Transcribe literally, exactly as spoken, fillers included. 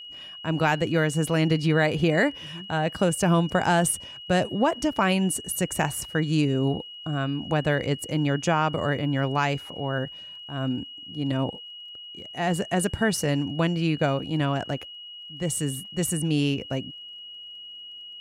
I'm glad that yours has landed you right here, mm-hmm. uh, close to home for us. But what defines success for you, um, whether it's in your job or in your life or, um, you know, as as a person? When do you go, you know what, like this is this is me, like